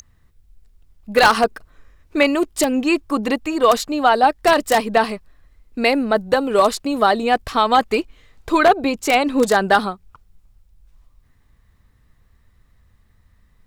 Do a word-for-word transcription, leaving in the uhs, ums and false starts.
ਗ੍ਰਾਹਕ, "ਮੈਨੂੰ ਚੰਗੀ ਕੁਦਰਤੀ ਰੋਸ਼ਨੀ ਵਾਲਾ ਘਰ ਚਾਹੀਦਾ ਹੈ, ਮੈਂ ਮੱਧਮ ਰੋਸ਼ਨੀ ਵਾਲੀਆਂ ਥਾਵਾਂ 'ਤੇ ਥੋੜ੍ਹਾ ਬੇਚੈਨ ਹੋ ਜਾਂਦਾ ਹਾਂ।"